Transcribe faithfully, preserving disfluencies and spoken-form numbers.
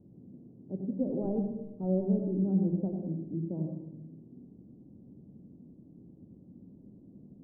A cheated wife, however, did not have such resource.